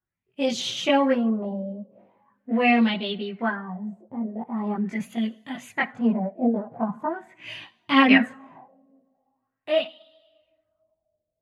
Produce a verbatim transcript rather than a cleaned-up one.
is showing me where my baby was, and I am just a, a spectator in that process. And yep. it,